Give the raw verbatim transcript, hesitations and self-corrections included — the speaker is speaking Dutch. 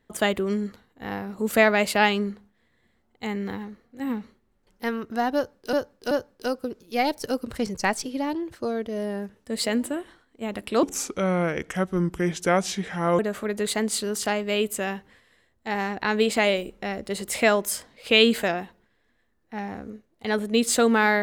wat wij doen, uh, hoe ver wij zijn. En uh, ja. En we hebben uh, uh, ook een, jij hebt ook een presentatie gedaan voor de docenten. Ja, dat klopt. Uh, ik heb een presentatie gehouden voor de docenten, zodat zij weten uh, aan wie zij uh, dus het geld geven. Uh, en dat het niet zomaar